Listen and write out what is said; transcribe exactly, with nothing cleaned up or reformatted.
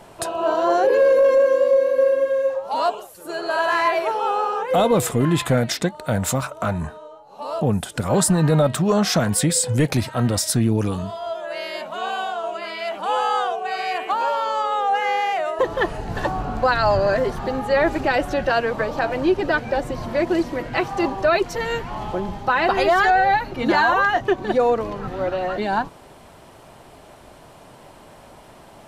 Aber Fröhlichkeit steckt einfach an. Und draußen in der Natur scheint sich's wirklich anders zu jodeln. Wow, ich bin sehr begeistert darüber. Ich habe nie gedacht, dass ich wirklich mit echten Deutschen und Bayerischer genau. ja, jodeln würde. Ja.